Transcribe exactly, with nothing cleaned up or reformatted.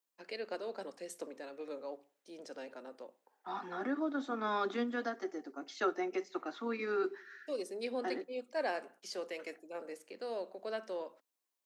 書けるかどうかのテストみたいな部分が大きいんじゃないかなと。あ、なるほど。その順序立ててとか起承転結とかそういう。そうですね。日本的に言ったら起承転結なんですけど、ここだと